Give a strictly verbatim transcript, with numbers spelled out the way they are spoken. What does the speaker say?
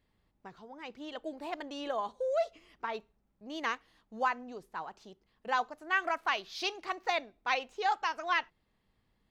หมายความว่าไงพี่แล้วกรุงเทพมันดีเหรอหุยไปนี่นะวันหยุดเสาร์อาทิตย์เราก็จะนั่งรถไฟชินคันเซ็นไปเที่ยวต่างจังหวัด